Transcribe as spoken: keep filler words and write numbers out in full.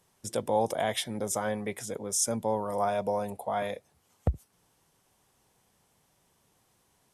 It used a bolt-action design because it was simple, reliable, and quiet.